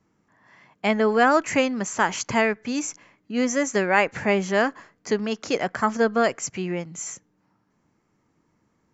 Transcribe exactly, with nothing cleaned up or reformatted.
and a well trained massage therapist uses the right pressure to make it a comfortable experience